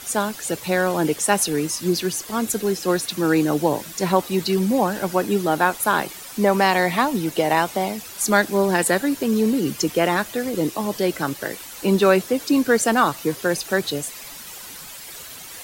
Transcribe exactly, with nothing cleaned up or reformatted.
Socks, apparel, and accessories use responsibly sourced merino wool to help you do more of what you love outside. No matter how you get out there, Smartwool has everything you need to get after it in all-day comfort. Enjoy fifteen percent off your first purchase